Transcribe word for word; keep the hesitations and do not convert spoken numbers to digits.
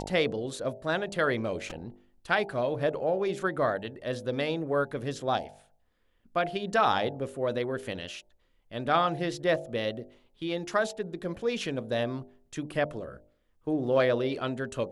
tables of planetary motion Tycho had always regarded as the main work of his life. But he died before they were finished, and on his deathbed he entrusted the completion of them to Kepler, who loyally undertook